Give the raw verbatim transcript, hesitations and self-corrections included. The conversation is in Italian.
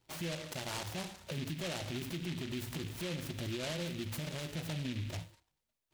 Carafa è intitolato all'Istituto di Istruzione Superiore di Cerreto Sannita.